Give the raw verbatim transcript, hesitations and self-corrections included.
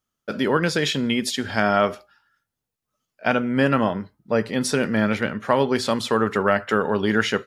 the organization needs to have, at a minimum, like incident management and probably some sort of director or leadership